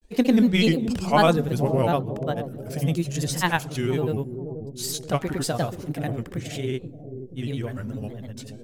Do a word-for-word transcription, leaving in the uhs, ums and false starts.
It can be positive as well, but I think you just have to stop yourself and kind of appreciate you are in the moment.